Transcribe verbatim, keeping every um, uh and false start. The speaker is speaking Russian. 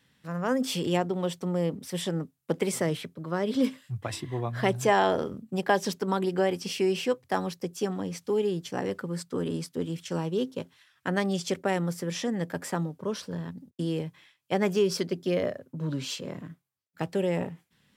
Иван Иванович, я думаю, что мы совершенно потрясающе поговорили. Спасибо вам. Хотя, мне кажется, что могли говорить еще и еще, потому что тема истории человека в истории, истории в человеке, она неисчерпаема совершенно, как само прошлое. И я надеюсь, все-таки будущее, которое